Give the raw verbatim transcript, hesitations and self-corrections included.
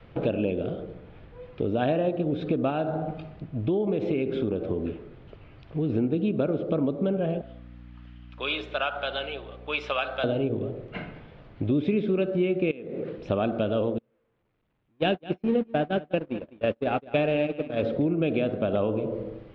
कर लेगा तो जाहिर है कि उसके बाद दो में से एक सूरत होगी, वो ज़िंदगी भर उस पर मुतमइन रहेगा, कोई इस्तराब पैदा नहीं हुआ, कोई सवाल पैदा नहीं हुआ। दूसरी सूरत ये कि सवाल पैदा हो गया या किसी ने पैदा कर दिया, जैसे आप कह रहे हैं कि मैं स्कूल में गया तो पैदा हो गया।